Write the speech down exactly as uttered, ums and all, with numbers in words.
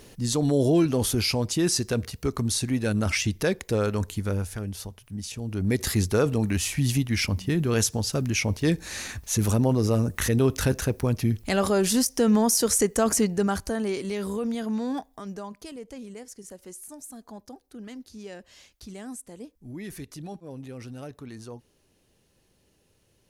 Disons, mon rôle dans ce chantier, c'est un petit peu comme celui d'un architecte, donc qui va faire une sorte de mission de maîtrise d'œuvre, donc de suivi du chantier, de responsable du chantier. C'est vraiment dans un créneau très très pointu. Alors justement, sur cet orgue de Martin les, les Remiremont, dans quel état il est? Parce que ça fait cent cinquante ans tout de même qu'il, euh, qu'il est installé. Oui, effectivement, on dit en général que les orgues